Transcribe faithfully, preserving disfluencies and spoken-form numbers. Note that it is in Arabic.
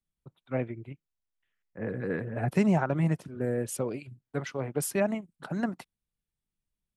درايفنج دي آه، هتنهي على مهنة السواقين، ده مش وهي بس يعني. خلينا